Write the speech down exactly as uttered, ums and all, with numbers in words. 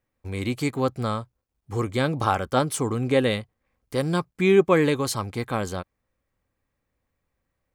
अमेरिकेक वतना भुरग्यांक भारतांत सोडून गेलें तेन्ना पीळ पडले गो सामके काळजाक.